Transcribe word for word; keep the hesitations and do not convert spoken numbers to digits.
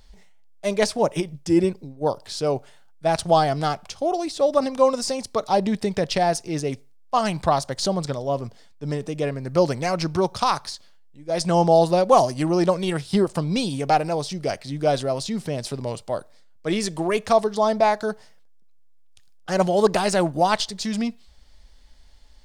And guess what? It didn't work. So that's why I'm not totally sold on him going to the Saints, but I do think that Chaz is a fine prospect. Someone's going to love him the minute they get him in the building. Now, Jabril Cox, you guys know him all that well. You really don't need to hear it from me about an L S U guy because you guys are L S U fans for the most part. But he's a great coverage linebacker. And of all the guys I watched, excuse me,